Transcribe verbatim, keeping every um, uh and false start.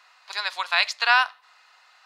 Poción de fuerza extra.